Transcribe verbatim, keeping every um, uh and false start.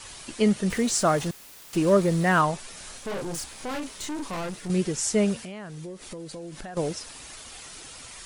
the infantry sergeant, the organ now, for it was quite too hard for me to sing and work those old pedals.